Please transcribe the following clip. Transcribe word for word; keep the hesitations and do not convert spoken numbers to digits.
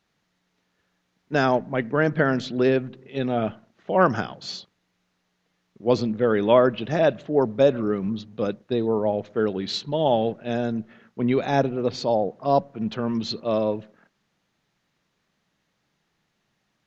Now, my grandparents lived in a farmhouse. It wasn't very large. It had four bedrooms, but they were all fairly small. And when you added us all up in terms of